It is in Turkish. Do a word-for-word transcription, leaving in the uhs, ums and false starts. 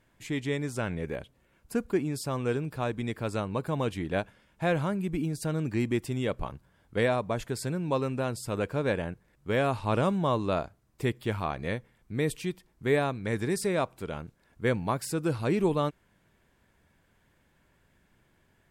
düşeceğini zanneder. Tıpkı insanların kalbini kazanmak amacıyla herhangi bir insanın gıybetini yapan veya başkasının malından sadaka veren veya haram malla tekkehane, mescit veya medrese yaptıran ve maksadı hayır olan